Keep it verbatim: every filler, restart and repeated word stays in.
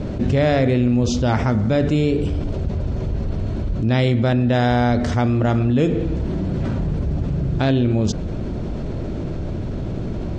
แค่ริลมุสตาฮับบะติในบรรดาคำรำลึกอัลมุส